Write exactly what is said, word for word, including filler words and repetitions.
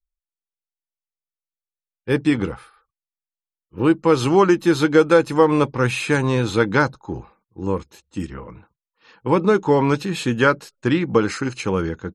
Эпиграф. Вы позволите загадать вам на прощание загадку, лорд Тирион. В одной комнате сидят три больших человека,